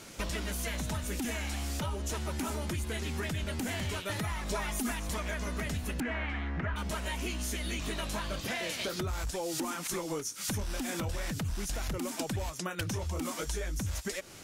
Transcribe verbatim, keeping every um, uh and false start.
Up in the sense once again. Old chopper power, we steady bringing the pain. Got the live wire smash, forever ready for death. Nothing but the heat, shit leaking up out the pen. It's them live old rhyme flowers from the L O N. We stack a lot of bars, man, and drop a lot of gems. Spit